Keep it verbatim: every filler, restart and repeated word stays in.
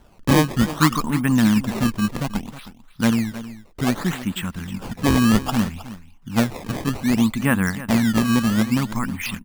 Dogs have frequently been known to hunt in couples, that is, to assist each other in securing their prey, thus associating together and in living with no partnership.